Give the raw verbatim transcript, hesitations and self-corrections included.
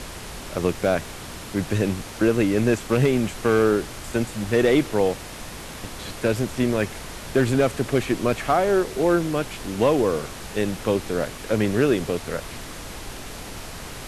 I look back, we've been really in this range for since mid-April. It just doesn't seem like there's enough to push it much higher or much lower in both directions. I mean, really in both directions.